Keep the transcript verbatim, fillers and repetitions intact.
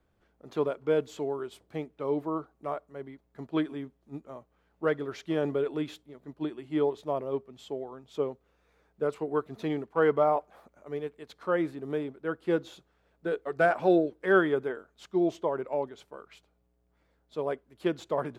until that bed sore is pinked over, not maybe completely uh, regular skin, but at least, you know, completely healed. It's not an open sore. And so that's what we're continuing to pray about. I mean, it, it's crazy to me, but there are kids that are that whole area there. School started August first. So like the kids started